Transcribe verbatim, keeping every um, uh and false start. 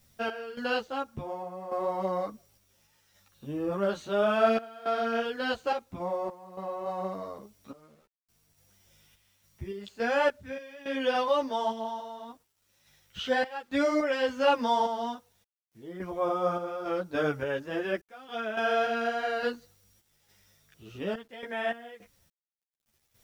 de sapin, sur le sol de sa porte. Puis ce fut le roman, cher à tous les amants, livre de baisers et de caresses. Je t'aimais